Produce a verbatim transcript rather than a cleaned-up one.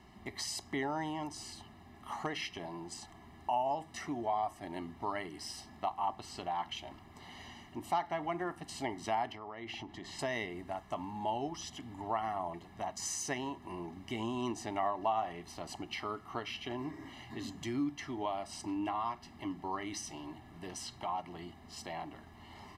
experienced Christians all too often embrace the opposite action. In fact, I wonder if it's an exaggeration to say that the most ground that Satan gains in our lives as mature Christian is due to us not embracing this godly standard.